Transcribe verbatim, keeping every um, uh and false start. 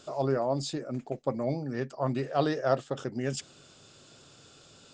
Alliansie in Kopanong het aan die L E R vir gemeenskap